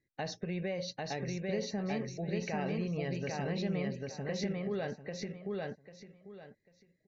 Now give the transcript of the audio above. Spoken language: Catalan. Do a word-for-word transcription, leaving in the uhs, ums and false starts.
Es prohibeix expressament ubicar línies de sanejament que circulen